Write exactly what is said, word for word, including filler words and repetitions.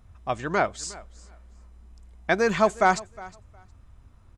of your mouse. And then how fast